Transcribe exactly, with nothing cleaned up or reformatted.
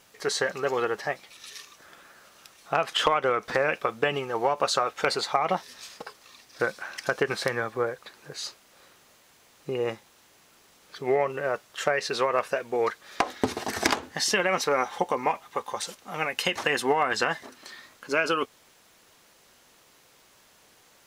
to certain levels of the tank. I've tried to repair it by bending the wiper so it presses harder, but that didn't seem to have worked. It's, yeah, it's worn uh, traces right off that board. Let's see what happens with a hook or mott up across it. I'm going to keep these wires though, because those little